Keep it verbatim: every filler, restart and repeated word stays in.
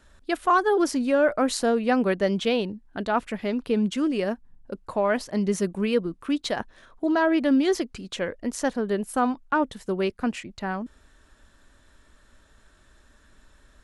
Your father was a year or so younger than Jane, and after him came Julia, a coarse and disagreeable creature who married a music teacher and settled in some out-of-the-way country town.